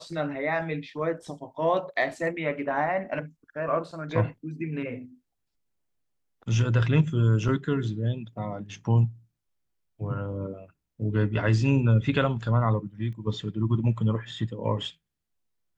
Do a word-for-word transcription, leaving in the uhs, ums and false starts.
ارسنال هيعمل شويه صفقات اسامي يا جدعان، انا مش متخيل ارسنال جايب صح. الفلوس دي منين. ج- داخلين في جوكرز باين بتاع لشبون و وجايب عايزين في كلام كمان على رودريجو، بس رودريجو ده ممكن يروح السيتي او ارسنال.